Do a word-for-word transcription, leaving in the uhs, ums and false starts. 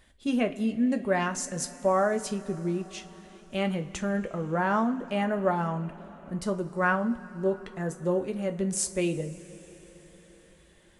He had eaten the grass as far as he could reach, and had turned around and around until the ground looked as though it had been spaded.